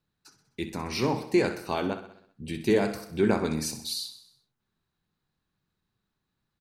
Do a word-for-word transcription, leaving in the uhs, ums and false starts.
est un genre théâtral du théâtre de la Renaissance.